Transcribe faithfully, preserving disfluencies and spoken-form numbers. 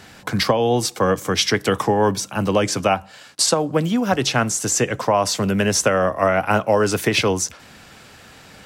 controls for, for stricter curbs and the likes of that. So when you had a chance to sit across from the minister or, or his officials,